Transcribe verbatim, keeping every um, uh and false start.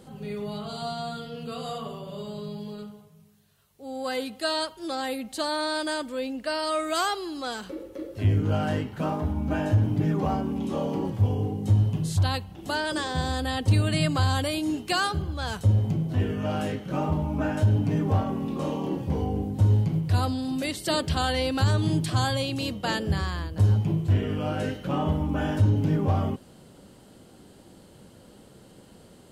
未完工。Wake up, night time, I drink a rum. Here I come and me one go home. Stack banana till the morning come. Here I come and me one go home. Come, Mister Tallyman, tally me banana. Here I come and me one.